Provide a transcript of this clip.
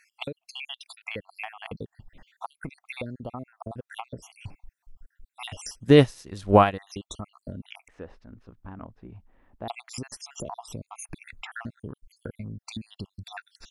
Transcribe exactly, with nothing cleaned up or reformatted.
This is why it is the existence of penalty. That existence also must be eternally referring to the depth